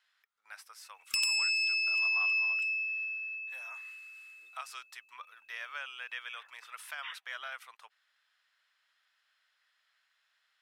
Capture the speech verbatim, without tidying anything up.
nästa säsong från årets trupp än vad Malmö har. Ja. Alltså typ, det är väl, det är väl åtminstone fem spelare från topp